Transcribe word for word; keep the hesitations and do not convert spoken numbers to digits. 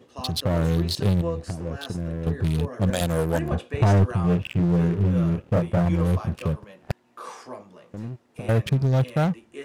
as far as any what scenario, be it a man or a woman. Prior to this, you were in a shutdown relationship. Prior to the lifestyle?